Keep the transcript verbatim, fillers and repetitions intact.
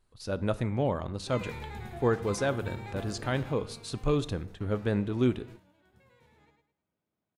said nothing more on the subject, for it was evident that his kind host supposed him to have been deluded.